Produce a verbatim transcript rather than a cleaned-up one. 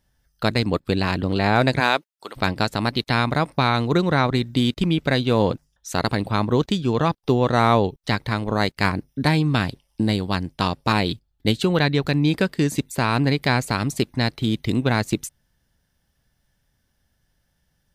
ก็ได้หมดเวลาลงแล้วนะครับคุณผู้ฟังก็สามารถติดตามรับฟังเรื่องราวดีๆที่มีประโยชน์สารพันความรู้ที่อยู่รอบตัวเราจากทางรายการได้ใหม่ในวันต่อไปในช่วงเวลาเดียวกันนี้ก็คือ สิบสามนาฬิกาสามสิบนาที ถึงเวลาสิบ